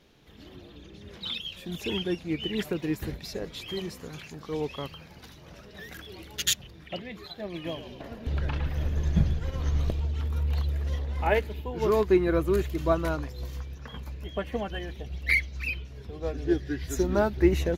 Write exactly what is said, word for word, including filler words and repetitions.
Цены такие: триста, триста пятьдесят, четыреста, у кого как. А это что у вас? Желтые неразлучки бананы. И почем отдаете? Цена тысяча.